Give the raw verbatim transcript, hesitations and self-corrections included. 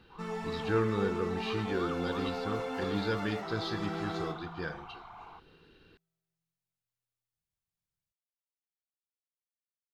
Il giorno dell'omicidio del marito, Elisabetta si rifiutò di piangere.